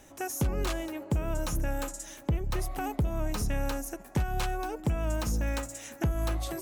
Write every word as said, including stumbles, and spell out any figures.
Это со мной непросто, не беспокойся, задавай вопросы, но очень